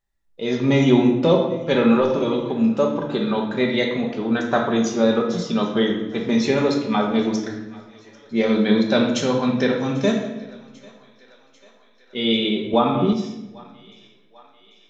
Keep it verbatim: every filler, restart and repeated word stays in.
Es medio un top, pero no lo tomemos como un top porque no creería como que uno está por encima del otro, sino que te menciono los que más me gustan. Digamos, me gusta mucho Hunter x Hunter, eh, One Piece